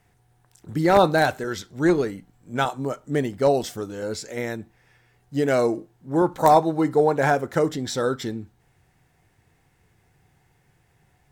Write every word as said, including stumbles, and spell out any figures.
beyond that, there's really not m- many goals for this. And, you know, we're probably going to have a coaching search, and